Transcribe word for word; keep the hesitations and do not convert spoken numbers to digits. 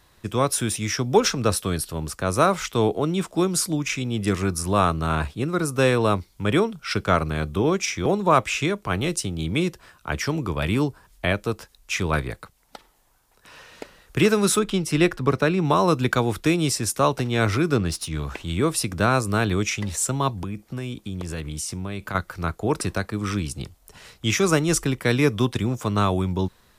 ситуацию с еще большим достоинством, сказав, что он ни в коем случае не держит зла на Инверсдейла. Марион – шикарная дочь, и он вообще понятия не имеет, о чем говорил этот человек. При этом высокий интеллект Бартоли мало для кого в теннисе стал-то неожиданностью. Ее всегда знали очень самобытной и независимой как на корте, так и в жизни. Еще за несколько лет до триумфа на Уимблдоне